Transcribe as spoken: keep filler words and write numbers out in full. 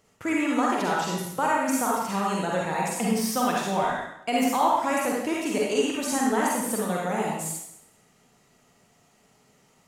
premium luggage options, buttery soft Italian leather bags, and so much more. And it's all priced at fifty to eighty percent less than similar brands.